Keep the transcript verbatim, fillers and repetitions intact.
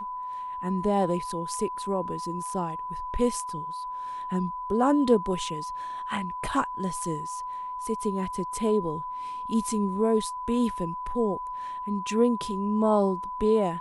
and there they saw six robbers inside with pistols and blunderbushes and cutlasses, sitting at a table, eating roast beef and pork and drinking mulled beer.